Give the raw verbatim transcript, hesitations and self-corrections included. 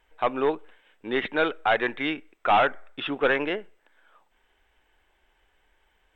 हम लोग national identity card issue करेंगे